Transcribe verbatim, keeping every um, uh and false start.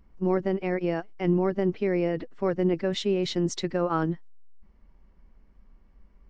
more than area, and more than period for the negotiations to go on.